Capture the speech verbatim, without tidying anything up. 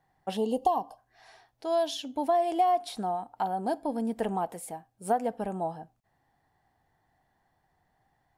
може й літак. Тож, буває лячно, але ми повинні триматися задля перемоги.